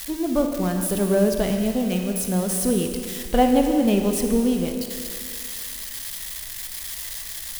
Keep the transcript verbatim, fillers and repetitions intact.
In the book once that a rose by any other name would smell as sweet, but I've never been able to believe it.